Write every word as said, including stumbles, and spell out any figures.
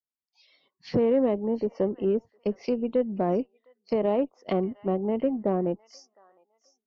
Ferrimagnetism is exhibited by ferrites and magnetic garnets.